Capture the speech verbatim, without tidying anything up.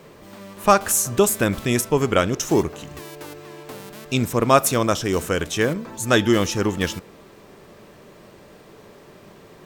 Faks dostępny jest po wybraniu czwórki. Informacje o naszej ofercie znajdują się również